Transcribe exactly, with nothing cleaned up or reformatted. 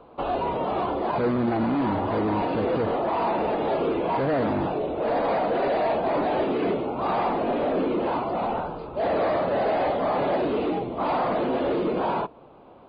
per un anno, per un secolo. Però